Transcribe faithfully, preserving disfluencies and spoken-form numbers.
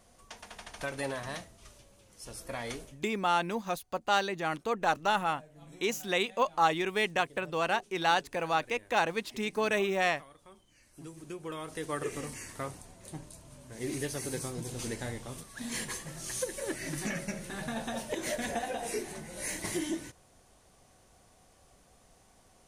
कर देना है सब्सक्राइब। ਡੀ ਮਾਂ ਨੂੰ ਹਸਪਤਾਲ ਲਿਜਾਣ ਤੋਂ ਡਰਦਾ ਹਾਂ, ਇਸ ਲਈ ਉਹ ਆਯੁਰਵੇਦ ਡਾਕਟਰ ਦੁਆਰਾ ਇਲਾਜ ਕਰਵਾ ਕੇ ਘਰ ਵਿੱਚ ਠੀਕ ਹੋ ਰਹੀ ਹੈ। दो दो बड़ा और केक ऑर्डर करो, खाओ। इधर सबको दिखाओ, इधर सबको दिखा के खाओ।